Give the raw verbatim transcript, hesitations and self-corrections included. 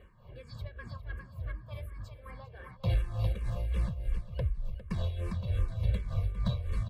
E a gente vai passar uma coisa super interessante ali, mais legal.